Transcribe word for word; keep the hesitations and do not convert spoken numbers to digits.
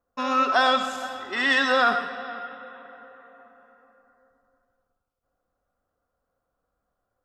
الأفئدة